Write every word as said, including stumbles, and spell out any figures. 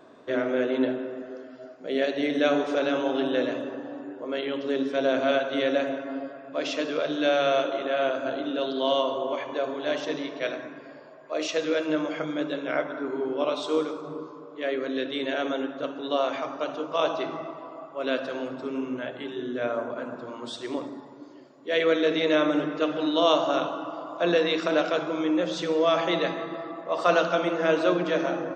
أعمالنا من يهده الله فلا مضل له ومن يضلل فلا هادي له وأشهد أن لا إله إلا الله وحده لا شريك له وأشهد أن محمدًا عبده ورسوله يا أيها الذين آمنوا اتقوا الله حق تقاته ولا تموتن إلا وأنتم مسلمون يا أيها الذين آمنوا اتقوا الله الذي خلقكم من نفس واحدة وخلق منها زوجها